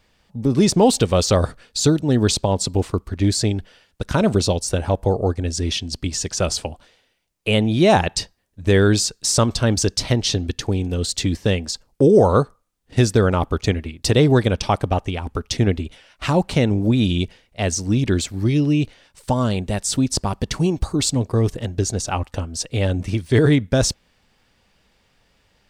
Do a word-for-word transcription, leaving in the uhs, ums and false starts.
at least most of us are certainly responsible for producing the kind of results that help our organizations be successful. And yet, there's sometimes a tension between those two things. Or is there an opportunity? Today, we're going to talk about the opportunity. How can we, as leaders, really find that sweet spot between personal growth and business outcomes? And the very best